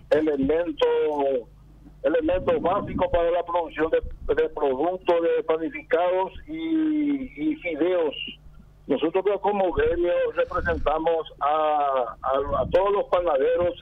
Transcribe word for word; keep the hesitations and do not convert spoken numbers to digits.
elementos elementos básicos para la producción de, de productos de panificados y, y fideos. Nosotros como gremio representamos a, a, a todos los panaderos